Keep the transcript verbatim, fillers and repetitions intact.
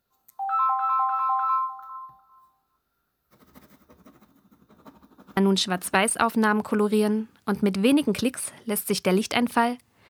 Nun Schwarz-Weiß-Aufnahmen kolorieren und mit wenigen Klicks lässt sich der Lichteinfall